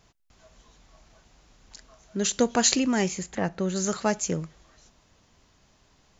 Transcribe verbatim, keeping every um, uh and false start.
ну что пошли моя сестра ты уже захватил